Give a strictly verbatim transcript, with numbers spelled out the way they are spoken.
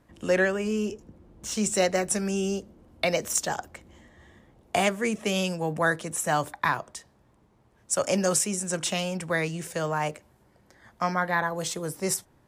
Literally, she said that to me, and it stuck. Everything will work itself out. So in those seasons of change where you feel like, oh my God, I wish it was this